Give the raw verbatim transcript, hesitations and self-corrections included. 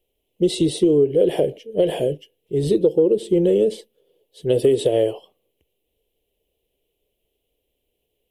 Mi s-yessiwel a lḥaǧ, a lḥaǧ, yezzi-d ɣur-s yenna-as: snat ay sɛiɣ.